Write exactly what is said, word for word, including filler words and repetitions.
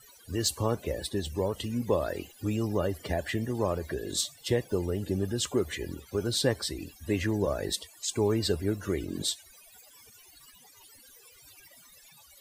This podcast is brought to you by Real Life Captioned Eroticas. Check the link in the description for the sexy, visualized stories of your dreams.